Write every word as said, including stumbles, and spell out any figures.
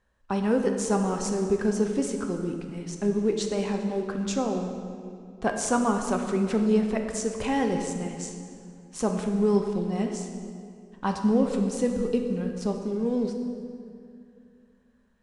I know that some are so because of physical weakness over which they have no control, that some are suffering from the effects of carelessness, some from willfulness, and more from simple ignorance of the rules.